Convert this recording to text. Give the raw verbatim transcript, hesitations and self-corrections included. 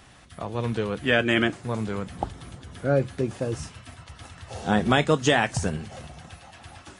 I'll let him do it. Yeah, name it. Let him do it. All right, Big Fez. All right, Michael Jackson.